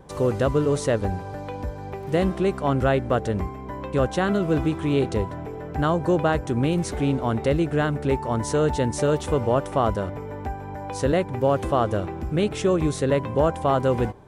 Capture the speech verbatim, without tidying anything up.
Code double oh seven. Then click on right button. Your channel will be created. Now go back to main screen on Telegram, click on search and search for Bot Father. Select Bot Father. Make sure you select Bot Father with